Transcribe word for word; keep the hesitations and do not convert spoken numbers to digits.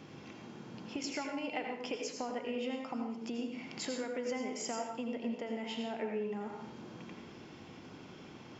He strongly advocates for the Asian community to represent itself in the international arena.